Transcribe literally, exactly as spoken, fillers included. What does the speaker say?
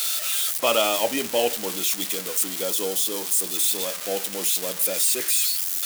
But uh, I'll be in Baltimore this weekend for you guys also for the Baltimore Celeb Fest six.